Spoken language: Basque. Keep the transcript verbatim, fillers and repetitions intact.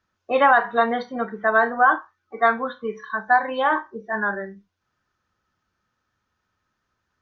erabat klandestinoki zabaldua eta guztiz jazarria izan arren.